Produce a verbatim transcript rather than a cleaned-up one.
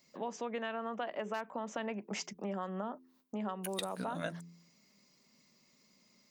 Volkswagen Arena'da Ezel konserine gitmiştik Nihan'la. Nihan, Buğra, ben. Evet.